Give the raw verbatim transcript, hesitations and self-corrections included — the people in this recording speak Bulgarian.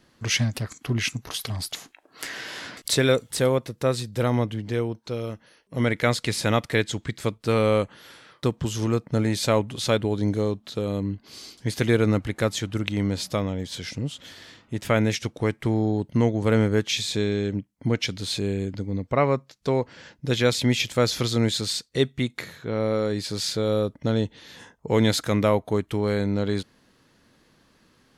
нарушение на тяхното лично пространство. Цяля, цялата тази драма дойде от а, Американския сенат, където се опитват да, да позволят, нали, сайдлоудинга от а, инсталирана апликация от други места, нали, всъщност. И това е нещо, което от много време вече се мъчат да, се, да го направят. То, даже аз си мисля, че това е свързано и с Epic а, и с а, нали, ония скандал, който е, нали,